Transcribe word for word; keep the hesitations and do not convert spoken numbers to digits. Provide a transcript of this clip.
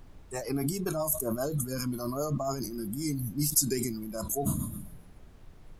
Der Energiebedarf der Welt wäre mit erneuerbaren Energien nicht zu decken, wenn der Pro